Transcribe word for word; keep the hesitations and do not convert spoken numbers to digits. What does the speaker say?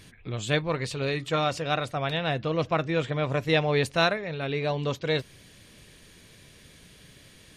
Lo sé porque se lo he dicho a Segarra esta mañana. De todos los partidos que me ofrecía Movistar en la Liga uno dos tres